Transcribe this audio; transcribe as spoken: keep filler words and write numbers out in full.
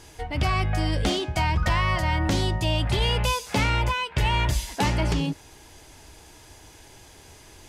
長くいたから見てきてただけ私